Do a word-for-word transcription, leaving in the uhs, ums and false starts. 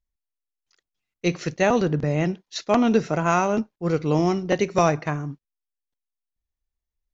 Ik fertelde de bern spannende ferhalen oer it lân dêr't ik wei kaam.